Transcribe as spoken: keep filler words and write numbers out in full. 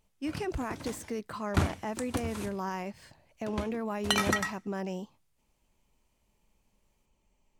You can practice good karma every day of your life and wonder why you never have money.